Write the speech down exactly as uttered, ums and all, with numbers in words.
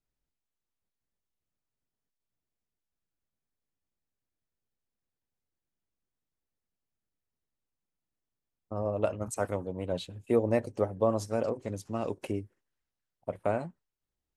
اه لا، نانسي عجرم جميلة، عشان في أغنية كنت بحبها وأنا صغير أوي كان اسمها أوكي، عارفها؟